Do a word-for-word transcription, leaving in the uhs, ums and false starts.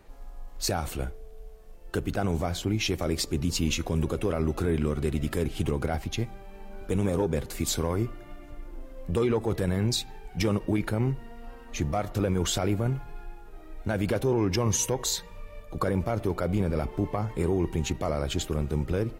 Se află. Capitanul vasului, șef al expediției și conducător al lucrărilor de ridicări hidrografice, pe nume Robert Fitzroy, doi locotenenți, John Wickham și Bartholomew Sullivan, navigatorul John Stokes, cu care împarte o cabină de la Pupa, eroul principal al acestor întâmplări,